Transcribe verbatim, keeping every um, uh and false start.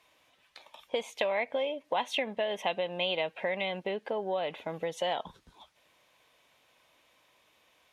Historically, Western bows have been made of Pernambuco wood from Brazil.